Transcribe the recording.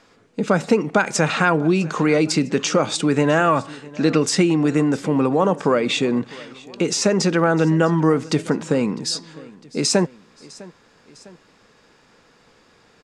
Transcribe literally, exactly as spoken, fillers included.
If I think back to how we created the trust within our little team within the Formula One operation, it's centered around a number of different things. It's centered